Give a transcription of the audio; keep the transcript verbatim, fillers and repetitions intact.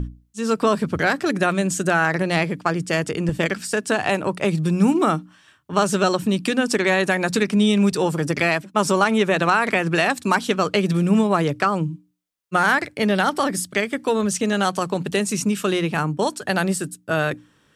Het is ook wel gebruikelijk dat mensen daar hun eigen kwaliteiten in de verf zetten en ook echt benoemen wat ze wel of niet kunnen, terwijl je daar natuurlijk niet in moet overdrijven. Maar zolang je bij de waarheid blijft, mag je wel echt benoemen wat je kan. Maar in een aantal gesprekken komen misschien een aantal competenties niet volledig aan bod. En dan is het uh,